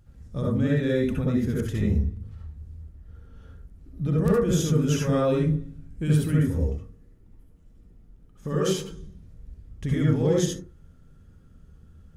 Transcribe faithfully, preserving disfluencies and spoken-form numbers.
of May Day twenty fifteen. The purpose of this rally is threefold. First, to give voice